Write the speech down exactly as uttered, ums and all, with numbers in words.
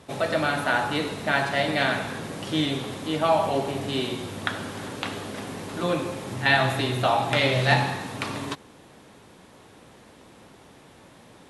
ผมก็จะมาสาธิตการใช้งานครีมยี่ห้อ โอ พี ที รุ่น แอล สี่สิบสอง เอ และ